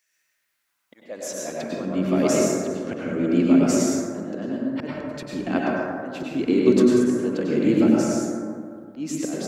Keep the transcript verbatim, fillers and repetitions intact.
You can select one device, primary device, and then head to the app and you'll be able to install it on your device. These types